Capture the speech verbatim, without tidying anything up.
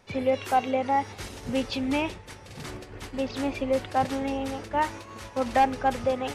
select कर लेना है, बीच में बीच में सिलेक्ट कर लेने का और डन कर देने